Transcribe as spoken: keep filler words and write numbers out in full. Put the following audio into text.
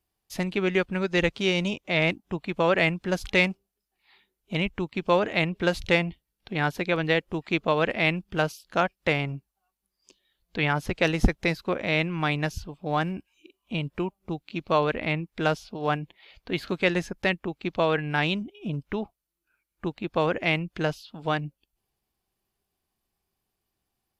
N की value अपने को दे रखी है यानी एन टू की पावर एन प्लस टेन, यानी टू की पावर एन प्लस टेन। तो यहाँ से क्या बन जाए टू की पावर एन प्लस का टेन। तो यहाँ से क्या लिख सकते हैं इसको N minus one into two की पावर एन प्लस वन। तो इसको क्या लिख सकते हैं टू की पावर नाइन इंटू टू की पावर एन प्लस वन।